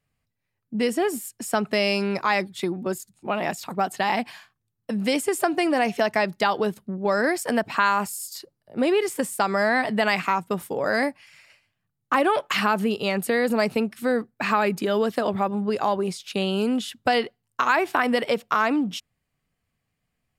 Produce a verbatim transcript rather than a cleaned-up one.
This is something I actually was wanting us to talk about today. This is something that I feel like I've dealt with worse in the past, maybe just this summer, than I have before. I don't have the answers, and I think for how I deal with it will probably always change. But I find that if I'm